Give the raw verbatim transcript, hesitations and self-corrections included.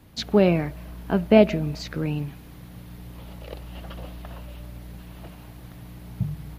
square of bedroom screen.